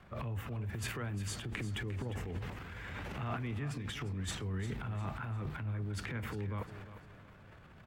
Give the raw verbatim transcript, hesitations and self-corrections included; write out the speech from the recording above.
of one of his friends took him to a brothel. Uh, I mean, it is an extraordinary story, uh, uh, and I was careful about